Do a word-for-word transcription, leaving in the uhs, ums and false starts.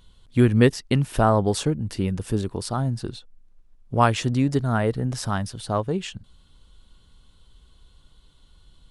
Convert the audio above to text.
You admit infallible certainty in the physical sciences. Why should you deny it in the science of salvation?